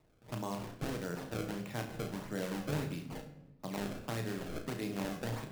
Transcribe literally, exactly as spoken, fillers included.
Hamas orders certain camps of Israeli babies. Hamas fighters sitting on benches